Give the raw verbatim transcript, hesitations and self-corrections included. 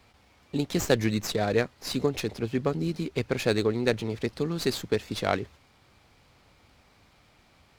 L'inchiesta giudiziaria si concentra sui banditi e procede con indagini frettolose e superficiali.